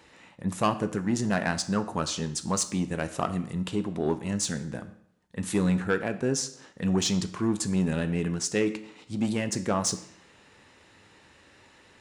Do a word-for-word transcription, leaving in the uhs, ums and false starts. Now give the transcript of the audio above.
and thought that the reason I asked no questions must be that I thought him incapable of answering them. And feeling hurt at this, and wishing to prove to me that I made a mistake, he began to gossip